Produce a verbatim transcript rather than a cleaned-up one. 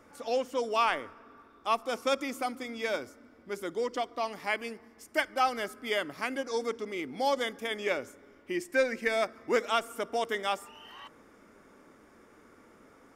It's also why, after thirty-something years, Mister Goh Chok Tong, having stepped down as P M, handed over to me more than ten years, he's still here with us, supporting us.